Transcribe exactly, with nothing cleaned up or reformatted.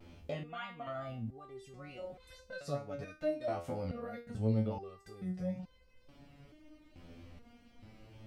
in my mind, what is real. Let's talk about that. Thank God for women, right? Because women gonna love through anything.